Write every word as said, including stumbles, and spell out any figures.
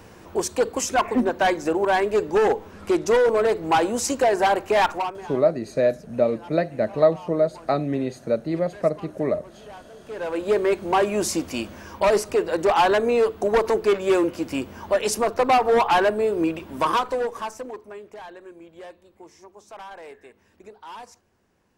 उसके कुछ ना कुछ नताइज जरूर आएंगे। गो कि जो उन्होंने एक मायूसी का इजहार किया अक़वाम disset del plec de clàusules administratives particulars के रवैये में एक मायूसी थी और इसके जो आलमी कुव्वतों के लिए उनकी थी, और इस मरतबा वो आलमी मीडिया वहाँ तो वो खासे मुतमईन थे, आलमी मीडिया की कोशिशों को सराह रहे थे, लेकिन आज